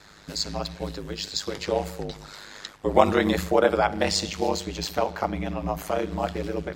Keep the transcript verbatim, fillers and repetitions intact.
It's a nice point at which to switch off, or we're wondering if whatever that message was we just felt coming in on our phone might be a little bit